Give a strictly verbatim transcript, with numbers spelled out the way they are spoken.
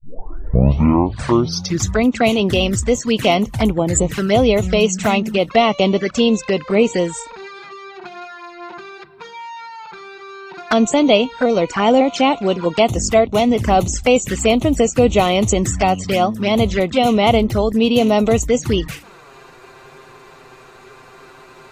First two spring training games this weekend, and one is a familiar face trying to get back into the team's good graces. On Sunday, hurler Tyler Chatwood will get the start when the Cubs face the San Francisco Giants in Scottsdale, manager Joe Maddon told media members this week.